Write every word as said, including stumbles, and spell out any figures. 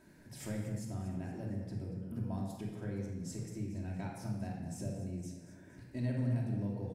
Frankenstein, that led into the, the monster craze in the sixties, and I got some of that in the seventies. And everyone had their local